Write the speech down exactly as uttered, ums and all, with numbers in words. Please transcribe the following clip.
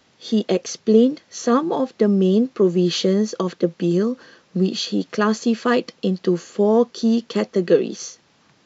He explained some of the main provisions of the bill which he classified into four key categories.